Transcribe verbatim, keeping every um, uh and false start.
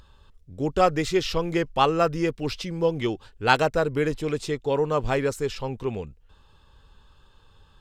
গোটা দেশের সঙ্গে পাল্লা দিয়ে পশ্চিমবঙ্গেও লাগাতার বেড়ে চলেছে করোনা ভাইরাসের সংক্রমণ